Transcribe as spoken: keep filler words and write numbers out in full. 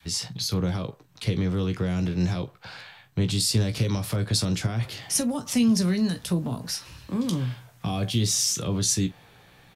Just sort of help keep me really grounded and help me just, you know, keep my focus on track. So what things are in that toolbox? Mm. Uh, just obviously